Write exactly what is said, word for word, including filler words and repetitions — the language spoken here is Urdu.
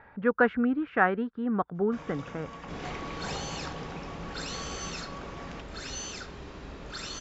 جو کشمیری شاعری کی مقبول صنف ہے۔